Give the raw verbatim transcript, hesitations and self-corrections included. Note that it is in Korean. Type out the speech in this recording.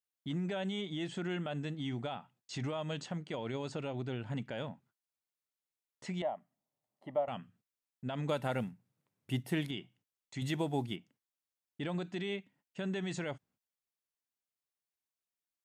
인간이 예수를 만든 이유가 지루함을 참기 어려워서라고들 하니까요. 특이함, 기발함, 남과 다름, 비틀기, 뒤집어보기 이런 것들이 현대미술의